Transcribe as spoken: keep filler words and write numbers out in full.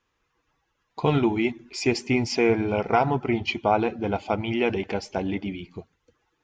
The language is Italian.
Con lui si estinse il ramo principale della famiglia dei Castelli di Vico.